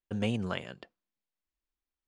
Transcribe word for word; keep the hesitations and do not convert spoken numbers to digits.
the mainland.